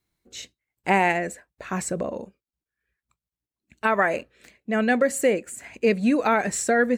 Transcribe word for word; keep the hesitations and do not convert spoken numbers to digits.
as possible. All right. Now, number six, if you are a service